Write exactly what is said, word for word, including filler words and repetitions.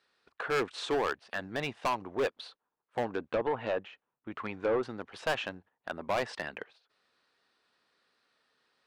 Curved swords and many thonged whips formed a double hedge between those in the procession and the bystanders.